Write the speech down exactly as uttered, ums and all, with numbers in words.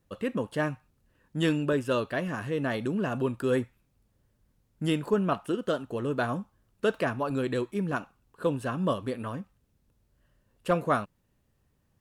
ở Tiết Mộc Trang. Nhưng bây giờ cái hả hê này đúng là buồn cười. Nhìn khuôn mặt dữ tợn của Lôi Báo, tất cả mọi người đều im lặng, không dám mở miệng nói. Trong khoảng